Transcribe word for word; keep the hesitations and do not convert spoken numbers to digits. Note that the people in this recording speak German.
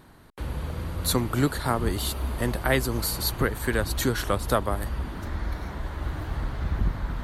Zum Glück habe ich Enteisungsspray für das Türschloss dabei.